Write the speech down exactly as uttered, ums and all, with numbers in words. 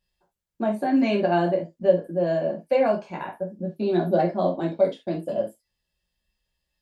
My son named uh, the, the the feral cat, the, the female, who I call my porch princess.